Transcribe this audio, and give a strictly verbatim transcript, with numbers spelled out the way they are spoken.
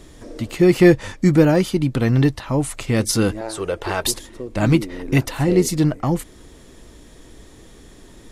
Die Kirche überreiche die brennende Taufkerze, so der Papst. Damit erteile sie den Auftrag,